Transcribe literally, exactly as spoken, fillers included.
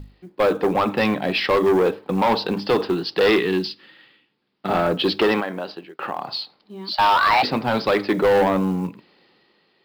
But the one thing I struggle with the most, and still to this day, is uh, just getting my message across. Yeah. So I sometimes like to go on